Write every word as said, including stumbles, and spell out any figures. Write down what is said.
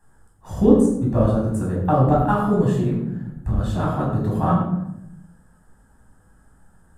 חוץ מפרשת תצווה. ארבעה חומשים, פרשה אחת בתוכם,